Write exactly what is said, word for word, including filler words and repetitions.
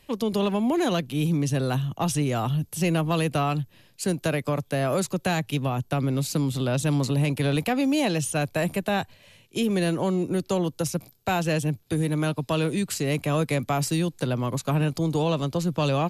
Tuntuu olevan monellakin ihmisellä asiaa, että siinä valitaan synttärikortteja. Olisiko tämä kiva, että on mennyt semmoiselle ja semmoiselle henkilölle. Eli kävi mielessä, että ehkä tämä ihminen on nyt ollut tässä pääsiäisen pyhinä melko paljon yksin, eikä oikein päässyt juttelemaan, koska hänen tuntuu olevan tosi paljon